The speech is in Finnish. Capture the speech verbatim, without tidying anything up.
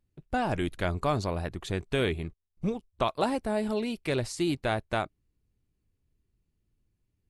päädyitkään kansanlähetykseen töihin. Mutta lähdetään ihan liikkeelle siitä, että